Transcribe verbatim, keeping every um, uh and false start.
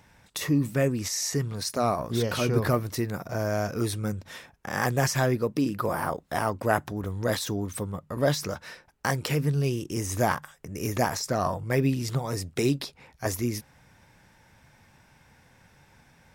two very similar styles. Yeah, Colby sure. Covington, uh, Usman, and that's how he got beat. He got out, out grappled and wrestled from a, a wrestler. And Kevin Lee is that, is that style. Maybe he's not as big as these